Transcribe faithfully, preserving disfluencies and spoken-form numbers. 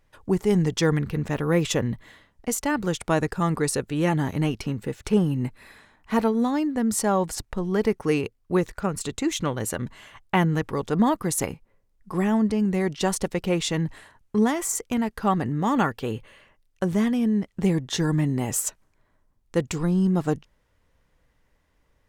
within the German Confederation, established by the Congress of Vienna in eighteen fifteen, had aligned themselves politically with constitutionalism and liberal democracy, grounding their justification less in a common monarchy than in their Germanness. The dream of a